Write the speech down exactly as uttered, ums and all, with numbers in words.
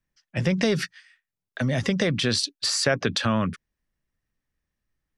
I think they've, I mean, I think they've just set the tone